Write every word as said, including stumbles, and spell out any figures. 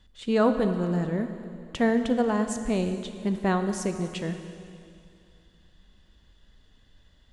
She opened the letter, turned to the last page, and found the signature.